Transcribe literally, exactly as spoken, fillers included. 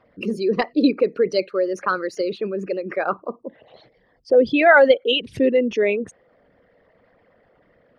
because you you could predict where this conversation was going to go. So here are the eight food and drinks.